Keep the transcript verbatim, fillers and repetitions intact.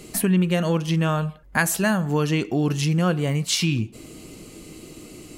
اصولی میگن اورجینال. اصلا واژه اورجینال یعنی چی؟